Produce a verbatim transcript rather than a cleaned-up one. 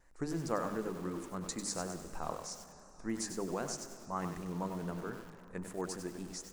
Prisons are under the roof on two sides of the palace, three to the west, mine being among the number, and four to the east.